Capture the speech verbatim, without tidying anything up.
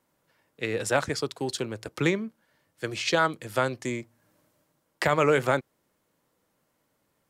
אז הלכתי לעשות קורס של מטפלים, ומשם הבנתי כמה לא הבנתי.